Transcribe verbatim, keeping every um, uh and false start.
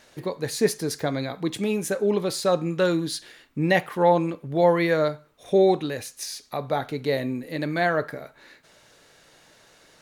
We've got their sisters coming up, which means that all of a sudden those Necron warrior horde lists are back again in America.